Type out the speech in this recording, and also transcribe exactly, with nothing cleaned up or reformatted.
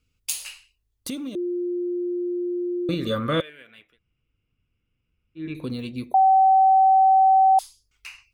Timu ya Willy ambayo anaipenda ili kwenye ligi